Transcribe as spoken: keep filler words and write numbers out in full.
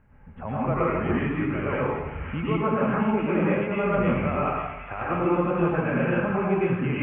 정가를 올릴 수 있어요. 이것은 한국의 내수가 작은 곳에서 찾아내는 한국의